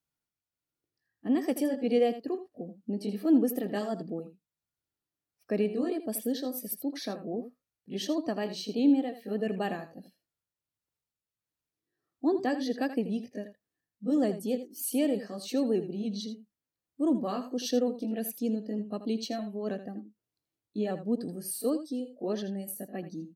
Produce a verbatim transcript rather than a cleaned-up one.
Она хотела передать трубку, но телефон быстро дал отбой. В коридоре послышался стук шагов, пришел товарищ Ремера Федор Баратов. Он так же, как и Виктор, был одет в серые холщовые бриджи, в рубаху с широким раскинутым по плечам воротом и обут в высокие кожаные сапоги.